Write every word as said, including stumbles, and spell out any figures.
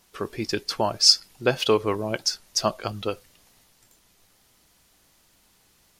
Repeated twice, left over right, tuck under.